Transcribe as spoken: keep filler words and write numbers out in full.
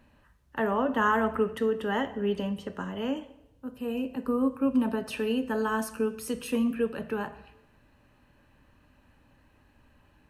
Aro da group two twelve reading pipare. Okay, a go group number three, the last group, citrine group at